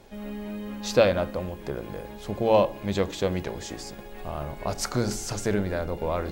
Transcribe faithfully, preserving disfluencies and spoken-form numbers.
したいなと思ってるんで、そこはめちゃくちゃ見てほしいですね。あの熱くさせるみたいなところある